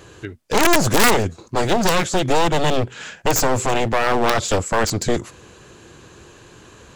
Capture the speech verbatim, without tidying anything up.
It was good. Like, it was actually good. And then it's so funny, bro. I watched the first and two.